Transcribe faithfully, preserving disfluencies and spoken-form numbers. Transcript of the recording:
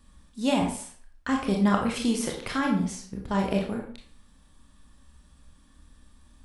"Yes, I could not refuse such kindness," replied Edward.